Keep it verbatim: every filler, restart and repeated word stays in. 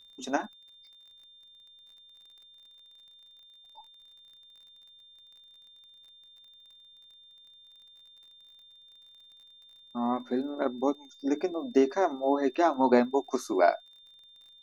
पूछना। हाँ फिल्म अब बहुत, लेकिन वो देखा, मोह है क्या मोगैम्बो खुश हुआ।